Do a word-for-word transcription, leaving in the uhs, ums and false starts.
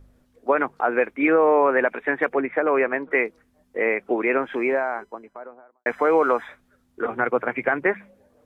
Bueno, advertido de la presencia policial, obviamente eh, cubrieron su vida con disparos de armas de fuego los, los narcotraficantes.